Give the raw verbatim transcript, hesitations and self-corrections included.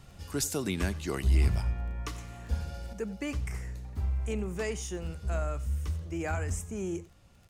Kristalina Georgieva. The big innovation of the R S T